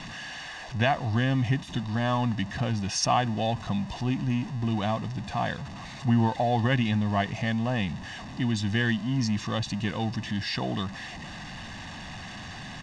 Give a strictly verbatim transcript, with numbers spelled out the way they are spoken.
that rim hits the ground because the sidewall completely blew out of the tire. We were already in the right-hand lane. It was very easy for us to get over to the shoulder.